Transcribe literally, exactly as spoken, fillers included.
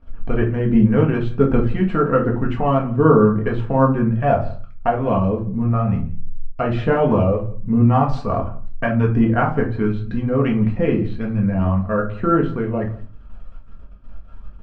But it may be noticed that the future of the Quechuan verb is formed in S, I love, munani. I shall love, munasa, and that the affixes denoting case in the noun are curiously like